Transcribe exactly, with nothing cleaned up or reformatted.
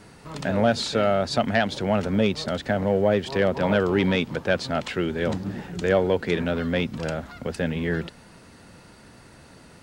Unless uh, something happens to one of the mates, now it's kind of an old wives' tale, they'll never re-mate, but that's not true. They'll, they'll locate another mate uh, within a year.